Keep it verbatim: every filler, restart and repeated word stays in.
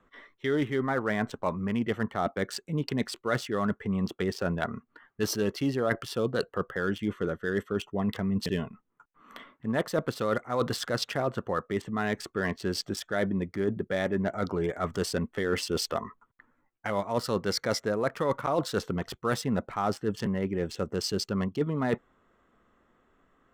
Here you hear my rants about many different topics, and you can express your own opinions based on them. This is a teaser episode that prepares you for the very first one coming soon. In the next episode, I will discuss child support based on my experiences describing the good, the bad, and the ugly of this unfair system. I will also discuss the electoral college system, expressing the positives and negatives of this system and giving my